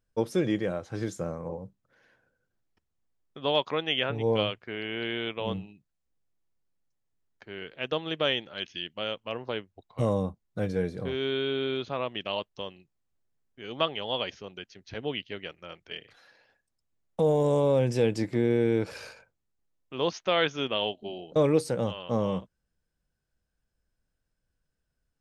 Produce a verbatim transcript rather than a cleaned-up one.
없을 일이야, 사실상. 어. 너가 그런 얘기 하니까 뭐, 음, 그런 그 애덤 리바인 알지? 마, 마룬 파이브 보컬. 어, 알지, 알지, 어. 그 사람이 나왔던 그 음악 영화가 있었는데 지금 제목이 기억이 안 나는데 어, 알지, 알지, 그, 로스타즈 나오고 어, 로스, 어, 어, 어, 어.